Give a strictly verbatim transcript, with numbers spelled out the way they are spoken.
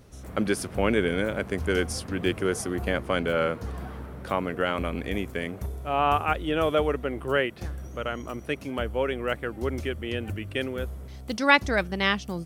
I'm disappointed in it. I think that it's ridiculous that we can't find a common ground on anything. Uh, I, you know, that would have been great, but I'm, I'm thinking my voting record wouldn't get me in to begin with. The director of the National